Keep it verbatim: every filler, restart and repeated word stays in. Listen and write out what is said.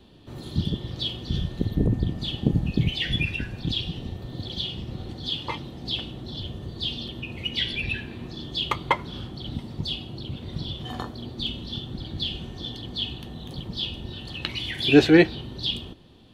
This way.